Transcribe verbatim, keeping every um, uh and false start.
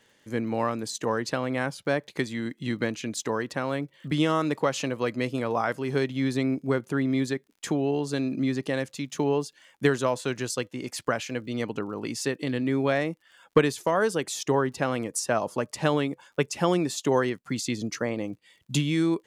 even more on the storytelling aspect, because you you mentioned storytelling. Beyond the question of like making a livelihood using Web three music tools and music N F T tools, there's also just like the expression of being able to release it in a new way. But as far as like storytelling itself, like telling like telling the story of preseason training, do you